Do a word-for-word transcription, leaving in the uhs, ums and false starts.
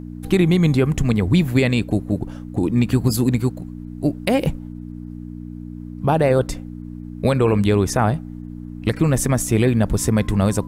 Fikiri mimi ndio mtu mwenye wivu yani nikikuzu nikiku eh baada ya yote wewe ndio ulomjeruhi sawa eh? Lakini unasema sielewi ninaposema eti unaweza